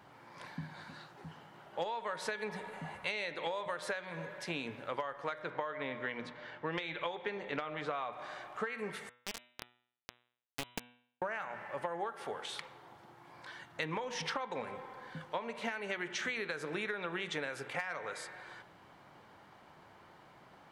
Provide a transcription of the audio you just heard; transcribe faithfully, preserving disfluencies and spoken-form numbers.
All of our seventeen, and all of our seventeen of our collective bargaining agreements remain open and unresolved, creating morale of our workforce. And most troubling, Albany County had retreated as a leader in the region as a catalyst.